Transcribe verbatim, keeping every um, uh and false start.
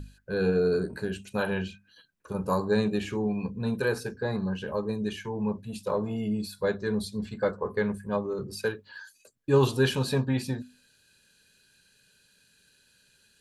uh, que as personagens, portanto, alguém deixou, uma- não interessa quem, mas alguém deixou uma pista ali e isso vai ter um significado qualquer no final da, da série. Eles deixam sempre isso